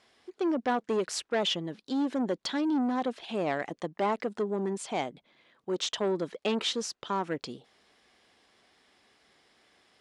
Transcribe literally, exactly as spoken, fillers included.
Something about the expression of even the tiny knot of hair at the back of the woman's head, which told of anxious poverty.